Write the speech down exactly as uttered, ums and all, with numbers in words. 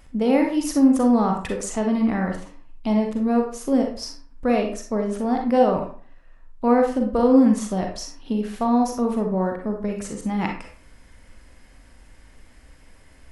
There he swings aloft twixt heaven and earth, and if the rope slips, breaks, or is let go, or if the bowline slips, he falls overboard or breaks his neck.